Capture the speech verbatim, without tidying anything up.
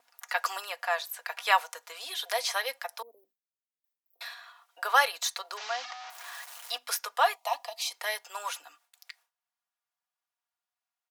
как мне кажется, как я вот это вижу, да, человек, который говорит, что думает, и поступает так, как считает нужным.